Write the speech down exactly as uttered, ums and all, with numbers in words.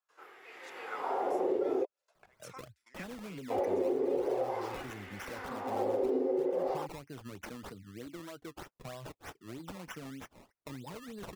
Counting the market, contractors make sense of labor markets, costs, regional trends, and why the industry